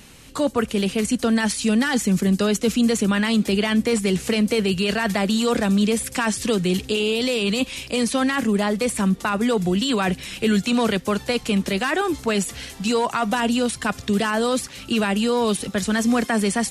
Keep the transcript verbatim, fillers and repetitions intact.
Porque el Ejército Nacional se enfrentó este fin de semana a integrantes del Frente de Guerra Darío Ramírez Castro del E L N en zona rural de San Pablo Bolívar. El último reporte que entregaron pues dio a varios capturados y varias personas muertas de esas